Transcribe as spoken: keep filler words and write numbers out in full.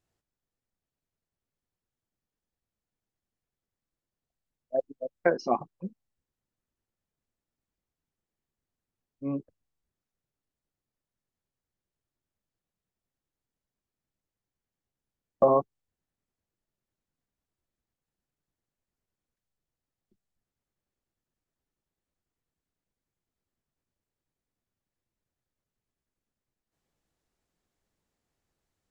صح. مم. اه.